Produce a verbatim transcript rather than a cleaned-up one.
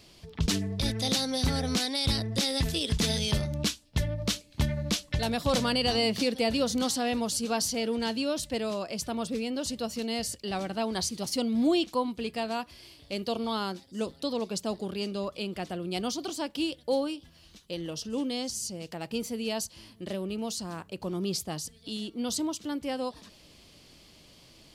Esta es la mejor manera de decirte adiós. La mejor manera de decirte adiós, no sabemos si va a ser un adiós, pero estamos viviendo situaciones, la verdad, una situación muy complicada en torno a lo, todo lo que está ocurriendo en Cataluña. Nosotros aquí hoy, en los lunes, eh, cada quince días, reunimos a economistas y nos hemos planteado